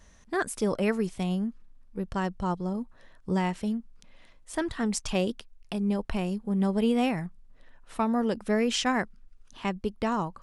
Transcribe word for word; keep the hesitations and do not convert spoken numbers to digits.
"Not steal everything," replied Pablo, laughing. "Sometimes take and no pay when nobody there. Farmer look very sharp. Have big dog."